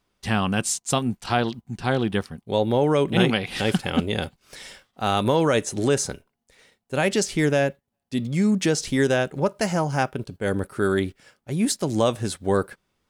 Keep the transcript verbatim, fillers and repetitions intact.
Town. That's something t- entirely different. Well, Mo wrote anyway. Knife, Knife Town, yeah. Uh, Mo writes, listen, did I just hear that? Did you just hear that? What the hell happened to Bear McCreary? I used to love his work,